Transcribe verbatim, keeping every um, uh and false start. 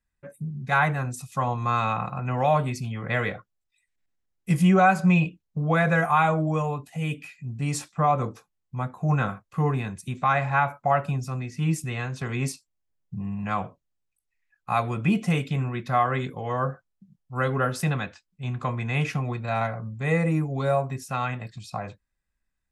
guidance from uh, a neurologist in your area. If you ask me whether I will take this product, Mucuna pruriens, if I have Parkinson's disease, the answer is no. I will be taking Ritari or regular Sinemet in combination with a very well-designed exercise